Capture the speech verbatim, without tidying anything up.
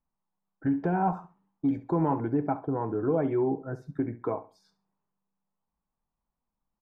Plus tard, il commande le département de l'Ohio ainsi que du corps.